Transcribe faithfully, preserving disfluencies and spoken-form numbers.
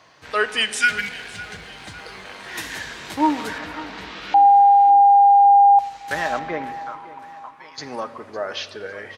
thirteen seven. Man, I'm getting, I'm getting amazing luck with Rush today.